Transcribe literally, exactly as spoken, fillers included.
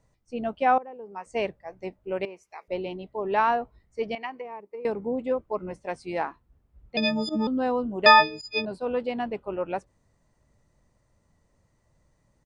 sino que ahora los más cerca, de Floresta, Belén y Poblado, se llenan de arte y orgullo por nuestra ciudad. Tenemos unos nuevos murales que no solo llenan de color las